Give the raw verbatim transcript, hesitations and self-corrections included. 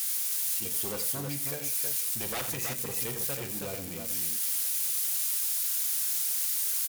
lecturas públicas, debates y protestas regularmente.